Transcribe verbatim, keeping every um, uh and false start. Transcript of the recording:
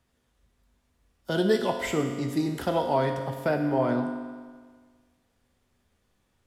Yr unig opsiwn i ddyn canol oed a phen moel